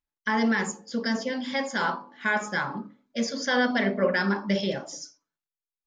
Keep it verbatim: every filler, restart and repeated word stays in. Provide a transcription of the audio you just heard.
Además, su canción "Heads Up, Hearts Down" es usada para el programa "The Hills".